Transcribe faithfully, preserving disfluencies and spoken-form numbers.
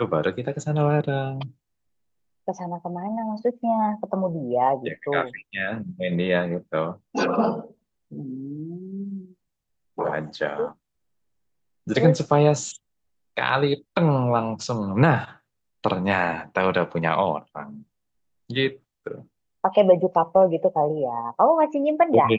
baru kita ke sana bareng. Ke sana kemana maksudnya? Ketemu dia Ya, ke gitu. kafenya, nemuin dia gitu. Hmm. Dua jam. Jadi kan Terus supaya sekali teng langsung. Nah, ternyata udah punya orang. Gitu. pakai baju couple gitu kali ya. Kamu masih nyimpen nggak? Boleh.